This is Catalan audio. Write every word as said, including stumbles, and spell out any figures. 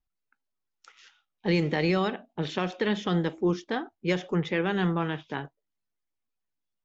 A l'interior, els sostres són de fusta i es conserven en bon estat.